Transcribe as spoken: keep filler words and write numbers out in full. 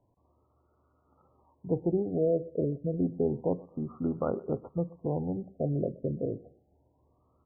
The city was originally built up chiefly by ethnic Germans and Luxembourg.